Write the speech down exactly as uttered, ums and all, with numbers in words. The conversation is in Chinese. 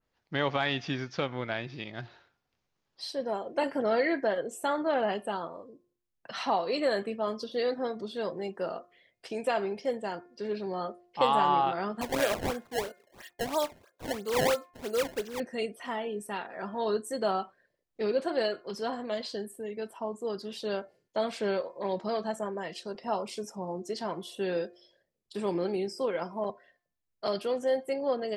没有翻译器是寸步难行啊。是的，但可能日本相对来讲好一点的地方，就是因为他们不是有那个平假名、片假，就是什么片假名嘛，啊，然后它就会有汉字，然后很多很多词就是可以猜一下。然后我就记得有一个特别，我觉得还蛮神奇的一个操作，就是当时嗯我朋友他想买车票，是从机场去，就是我们的民宿，然后呃中间经过那个